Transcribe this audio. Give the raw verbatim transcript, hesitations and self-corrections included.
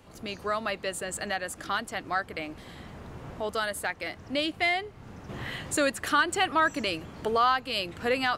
helped me grow my business, and that is content marketing. Hold on a second. Nathan? So it's content marketing, blogging, putting out